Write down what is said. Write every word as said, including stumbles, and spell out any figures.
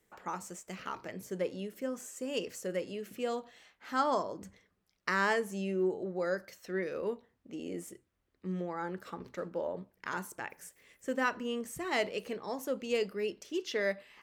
process to happen so that you feel safe, so that you feel held as you work through these more uncomfortable aspects. So that being said, it can also be a great teacher